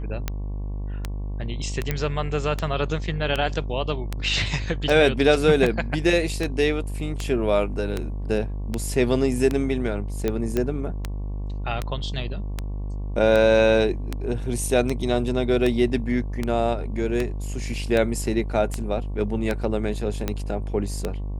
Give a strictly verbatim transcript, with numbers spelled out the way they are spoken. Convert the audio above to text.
harbiden. Hani istediğim zaman da zaten aradığım filmler herhalde bu adammış. Evet, biraz öyle. Bir de işte David Fincher vardı herhalde. Bu Seven'ı izledim bilmiyorum. Seven izledin mi? Aa, konusu neydi? Ee, Hristiyanlık inancına göre yedi büyük günaha göre suç işleyen bir seri katil var ve bunu yakalamaya çalışan iki tane polis var.